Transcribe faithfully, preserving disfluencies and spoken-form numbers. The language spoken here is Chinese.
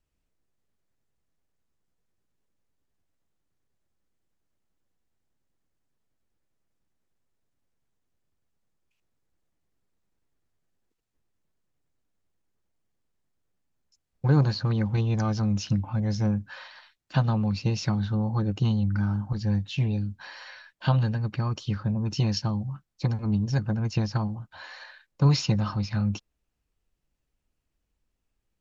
我有的时候也会遇到这种情况，就是看到某些小说或者电影啊或者剧啊，他们的那个标题和那个介绍啊，就那个名字和那个介绍啊，都写的好像挺